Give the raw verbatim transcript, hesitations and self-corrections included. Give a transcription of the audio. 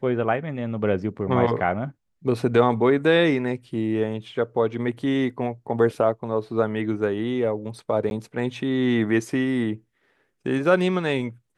coisas lá e vendendo no Brasil por mais Ó, caro, né? você deu uma boa ideia aí, né? Que a gente já pode meio que con- conversar com nossos amigos aí, alguns parentes, pra gente ver se, se eles animam, né?